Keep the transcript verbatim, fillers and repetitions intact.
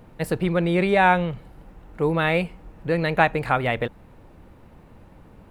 ในสือพิมพ์วันนี้หรือยังรู้ไหมเรื่องนั้นกลายเป็นข่าวใหญ่ไป